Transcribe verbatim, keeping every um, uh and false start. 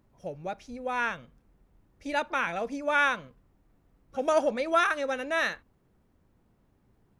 ผมว่าพี่ว่างพี่รับปากแล้วพี่ว่างผมบอกผมไม่ว่างไงวันนั้นน่ะ